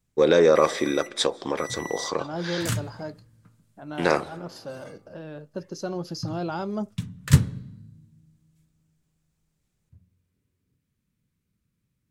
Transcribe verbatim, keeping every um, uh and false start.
ولا يرى في اللابتوب مرة أخرى. انا عايز اقول لك على حاجه. نعم. انا انا في آه، ثالثه ثانوي في الثانويه العامه.